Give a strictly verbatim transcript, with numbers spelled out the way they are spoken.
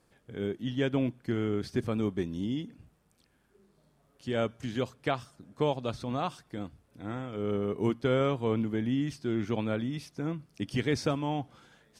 Euh, il y a donc euh, Stefano Benni, qui a plusieurs car- cordes à son arc, hein, euh, auteur, euh, nouvelliste, journaliste, et qui récemment